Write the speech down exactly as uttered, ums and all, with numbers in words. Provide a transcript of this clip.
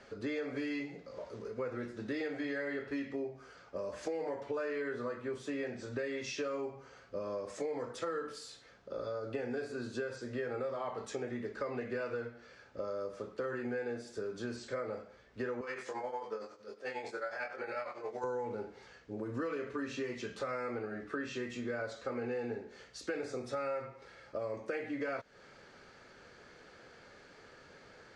The D M V, whether it's the D M V area people, uh, former players like you'll see in today's show, uh, former Terps. Uh, again, this is just, again, another opportunity to come together uh, for thirty minutes to just kind of get away from all the, the things that are happening out in the world. And, and we really appreciate your time, and we appreciate you guys coming in and spending some time. Um, thank you guys.